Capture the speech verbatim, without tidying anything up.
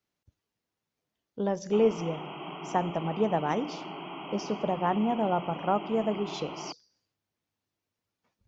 L'església Santa Maria de Valls és sufragània de la parròquia de Guixers.